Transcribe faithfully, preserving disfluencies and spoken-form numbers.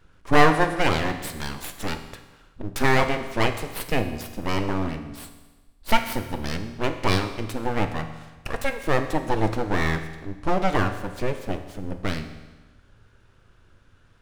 Twelve of the Arabs now strapped and tied in flights of skins to their loins. Six of the men went down into the river, got in front of the little raft and pulled it off a few feet from the bank.